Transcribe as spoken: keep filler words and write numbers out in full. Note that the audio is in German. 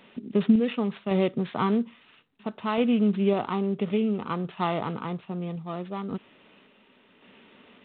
das Mischungsverhältnis an, verteidigen wir einen geringen Anteil an Einfamilienhäusern.